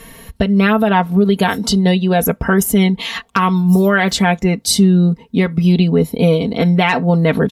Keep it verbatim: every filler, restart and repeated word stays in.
But now that I've really gotten to know you as a person, I'm more attracted to your beauty within, and that will never